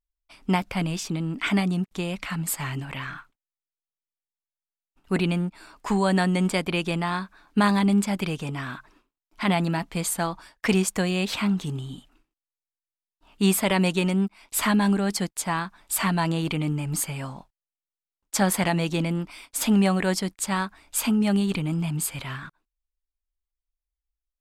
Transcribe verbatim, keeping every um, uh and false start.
나타내시는 하나님께 감사하노라. 우리는 구원 얻는 자들에게나 망하는 자들에게나 하나님 앞에서 그리스도의 향기니, 이 사람에게는 사망으로조차 사망에 이르는 냄새요, 저 사람에게는 생명으로조차 생명에 이르는 냄새라.